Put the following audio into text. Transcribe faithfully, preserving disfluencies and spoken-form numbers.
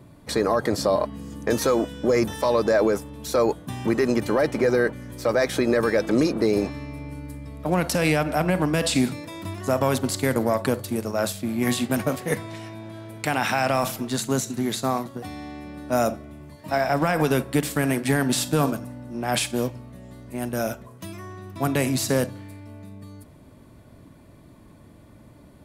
in Arkansas. And so Wade followed that with, so we didn't get to write together, so I've actually never got to meet Dean. I want to tell you, I've, I've never met you, because I've always been scared to walk up to you the last few years you've been up here. Kind of hide off and just listen to your songs. But uh, I, I write with a good friend named Jeremy Spillman in Nashville. And uh, one day he said,